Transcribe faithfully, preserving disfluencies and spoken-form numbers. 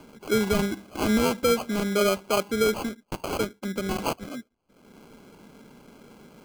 is the enormous number of population in international.